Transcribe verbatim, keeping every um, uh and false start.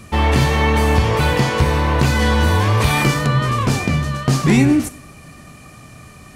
Been